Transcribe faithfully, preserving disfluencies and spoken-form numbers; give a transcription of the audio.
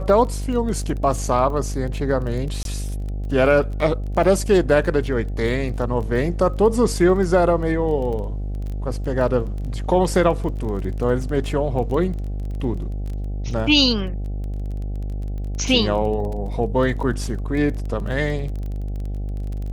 até outros filmes que passavam assim antigamente, que era, parece que década de oitenta, noventa, todos os filmes eram meio com as pegadas de como será o futuro. Então eles metiam um robô em tudo, né? Sim. Sim. Tinha o robô em curto-circuito também.